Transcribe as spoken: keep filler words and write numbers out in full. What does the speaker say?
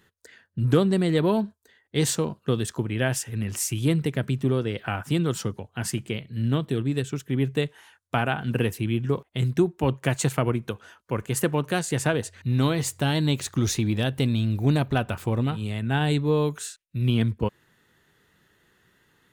¿Dónde me llevó? Eso lo descubrirás en el siguiente capítulo de Haciendo el Sueco, así que no te olvides suscribirte para recibirlo en tu podcatcher favorito, porque este podcast, ya sabes, no está en exclusividad en ninguna plataforma, ni en iVoox, ni en Pod-